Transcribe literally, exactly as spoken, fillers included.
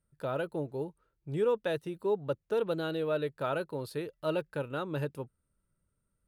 कारकों को न्यूरोपैथी को बदतर बनाने वाले कारकों से अलग करना महत्व